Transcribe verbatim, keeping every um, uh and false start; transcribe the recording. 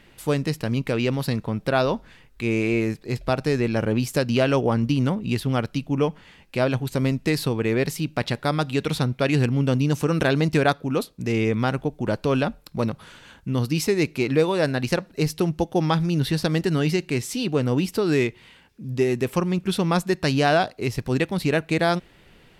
fuentes también que habíamos encontrado, que es, es parte de la revista Diálogo Andino, y es un artículo que habla justamente sobre ver si Pachacámac y otros santuarios del mundo andino fueron realmente oráculos, de Marco Curatola. Bueno, nos dice de que luego de analizar esto un poco más minuciosamente, nos dice que sí, bueno, visto de, de, de forma incluso más detallada, eh, se podría considerar que eran